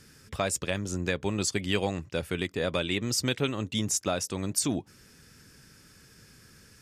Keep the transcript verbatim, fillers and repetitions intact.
Preisbremsen der Bundesregierung. Dafür legte er bei Lebensmitteln und Dienstleistungen zu.